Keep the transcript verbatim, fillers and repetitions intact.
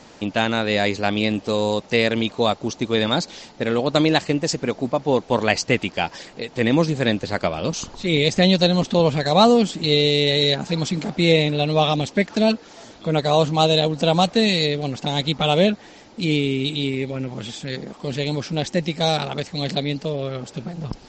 ventana de aislamiento térmico, acústico y demás, pero luego también la gente se preocupa por, por la estética. Eh, ¿Tenemos diferentes acabados? Sí, este año tenemos todos los acabados, eh, hacemos hincapié en la nueva gama Spectral, con acabados madera ultramate, eh, bueno, están aquí para ver, y, y bueno, pues eh, conseguimos una estética a la vez que un aislamiento estupendo.